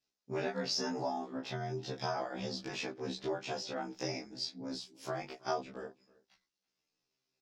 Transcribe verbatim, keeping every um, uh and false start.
Whenever Sandwall returned to power, his bishop was Dorchester-on-Thames, was Frank Adelbert.